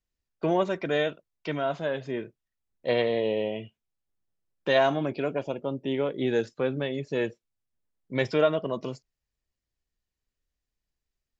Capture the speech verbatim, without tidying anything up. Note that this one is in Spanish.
¿Cómo vas a creer que me vas a decir, eh, te amo, me quiero casar contigo y después me dices, me estoy dando con otros?